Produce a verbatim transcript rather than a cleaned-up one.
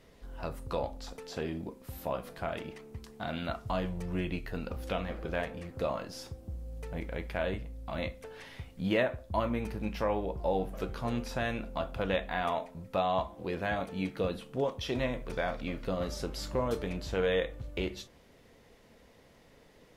have got to five K, and I really couldn't have done it without you guys. Okay, I, yeah, I'm in control of the content, I put it out, but without you guys watching it, without you guys subscribing to it, it's